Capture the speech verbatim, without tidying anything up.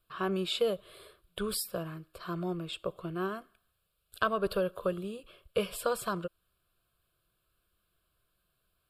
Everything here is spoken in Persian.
همیشه دوست دارن تمامش بکنن، اما به طور کلی احساسم رو